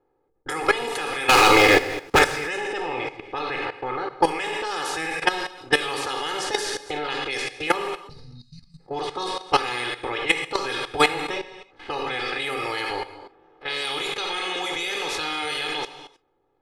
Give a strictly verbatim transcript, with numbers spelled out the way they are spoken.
Rubén Cabrera Ramírez, presidente municipal de Jacona, comenta acerca de los avances en la gestión cursos para el proyecto del puente sobre el Río Nuevo. Eh, ahorita van muy bien, o sea, ya nos